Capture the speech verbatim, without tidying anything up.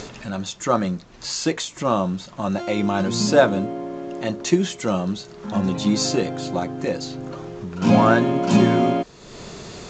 and I'm strumming six strums on the A minor seven and two strums on the G six like this. One, two,